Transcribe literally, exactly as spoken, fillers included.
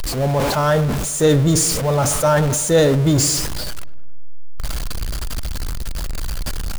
One more time, service. One last time, service.